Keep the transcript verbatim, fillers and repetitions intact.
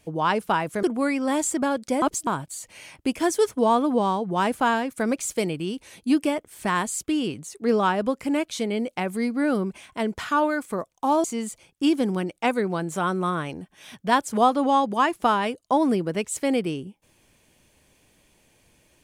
Wi-Fi from would worry less about dead spots. Because with wall-to-wall Wi-Fi from Xfinity, you get fast speeds, reliable connection in every room, and power for all uses even when everyone's online. That's wall-to-wall Wi-Fi only with Xfinity.